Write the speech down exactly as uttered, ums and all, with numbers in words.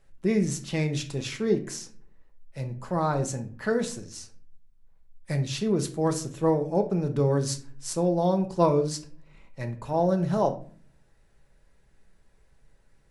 These changed to shrieks and cries and curses, and she was forced to throw open the doors so long closed and call in help.